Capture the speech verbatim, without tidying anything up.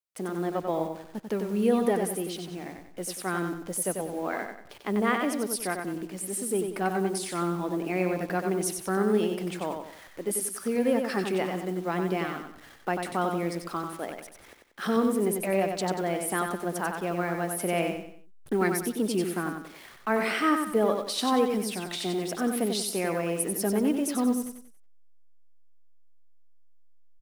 and unlivable, but the real devastation here is from the Civil War. And that is what struck me, because this is a government stronghold, an area where the government is firmly in control. But this is clearly a country that has been run down by twelve years of conflict. Homes in this area of Jableh, south of Latakia, where I was today, and where I'm speaking to you from, are half-built, shoddy construction. There's unfinished stairways, and so many of these homes